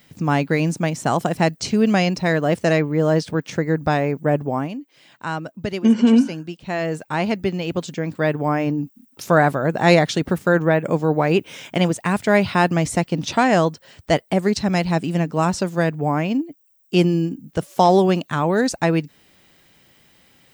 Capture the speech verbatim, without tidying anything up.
migraines myself. I've had two in my entire life that I realized were triggered by red wine. Um, but it was mm-hmm. interesting because I had been able to drink red wine forever. I actually preferred red over white. And it was after I had my second child that every time I'd have even a glass of red wine in the following hours, I would